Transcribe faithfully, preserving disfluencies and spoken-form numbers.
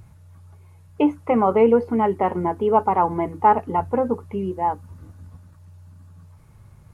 Este modelo es una alternativa para aumentar la productividad.